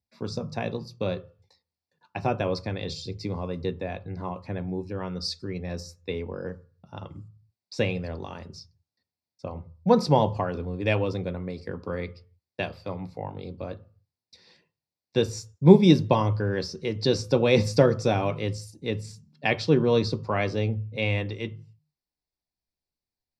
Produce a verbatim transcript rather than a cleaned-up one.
for subtitles, but I thought that was kind of interesting too, how they did that and how it kind of moved around the screen as they were um, saying their lines. So one small part of the movie that wasn't going to make or break that film for me, but this movie is bonkers. It just, the way it starts out, it's it's actually really surprising, and it